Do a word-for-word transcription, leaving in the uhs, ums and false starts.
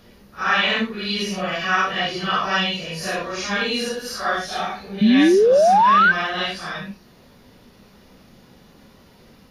I am reusing what I have, and I did not buy anything, so we're trying to use up this cardstock. It would be nice if it was sometime in my lifetime.